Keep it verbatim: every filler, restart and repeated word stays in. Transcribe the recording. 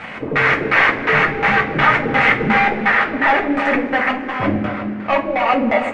Hope you all the best.